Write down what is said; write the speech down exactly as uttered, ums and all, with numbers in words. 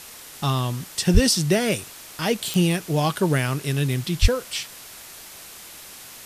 Um, to this day, I can't walk around in an empty church.